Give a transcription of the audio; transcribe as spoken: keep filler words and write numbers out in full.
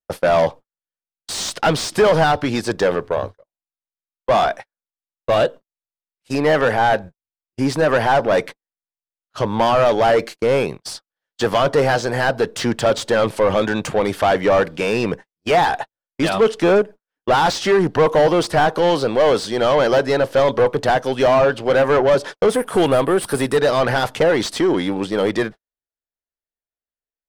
N F L. I'm still happy he's a Denver Bronco. But, but he never had, he's never had like Kamara-like games. Javonte hasn't had the two touchdown for one hundred twenty-five yard game yet. He's yeah. looked good. Last year, he broke all those tackles and what was, you know, and led the N F L and broke a tackle yards, whatever it was. Those are cool numbers because he did it on half carries too. He was, you know, he did it.